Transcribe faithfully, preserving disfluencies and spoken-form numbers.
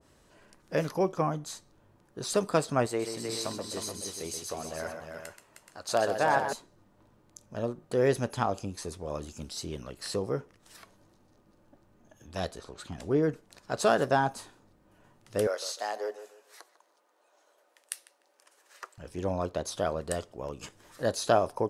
And code cards. There's some customization, there's some distance faces on there. Outside of that, well, there is metallic inks as well, as you can see in like silver. That just looks kind of weird. Outside of that, they are standard. If you don't like that style of deck, well, that style of code